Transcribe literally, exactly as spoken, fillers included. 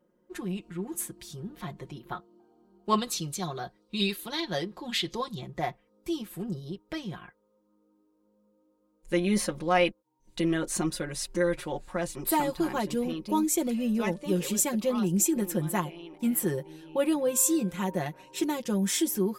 住于如此平凡的地方。我们请教了与弗莱文共事多年的蒂芙尼·贝尔。The use of light denotes some sort of spiritual presence. 在绘画中，光线的运用有时象征灵性的存在，因此我认为吸引他的是那种世俗